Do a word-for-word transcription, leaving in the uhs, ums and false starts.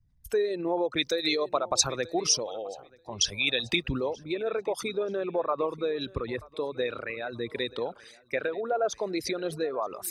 Este nuevo criterio para pasar de curso o conseguir el título viene recogido en el borrador del proyecto de Real Decreto que regula las condiciones de evaluación